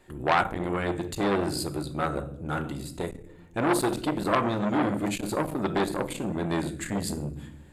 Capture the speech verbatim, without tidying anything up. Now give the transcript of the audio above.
and wiping away the tears of his mother Nandi's death, and also to keep his army on the move, which is often the best option when there's treason